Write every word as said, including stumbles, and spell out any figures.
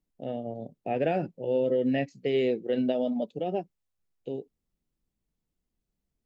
आगरा और next day Vrindavan Mathura का। तो